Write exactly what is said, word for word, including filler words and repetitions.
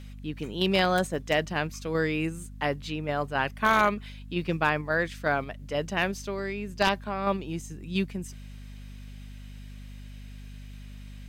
You can email us at deadtimestories at gmail dot com. You can buy merch from deadtimestories dot com. You, you can...